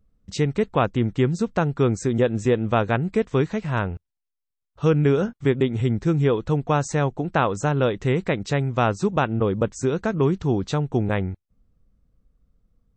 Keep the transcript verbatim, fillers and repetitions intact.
trên kết quả tìm kiếm giúp tăng cường sự nhận diện và gắn kết với khách hàng. Hơn nữa, việc định hình thương hiệu thông qua ét e o cũng tạo ra lợi thế cạnh tranh và giúp bạn nổi bật giữa các đối thủ trong cùng ngành.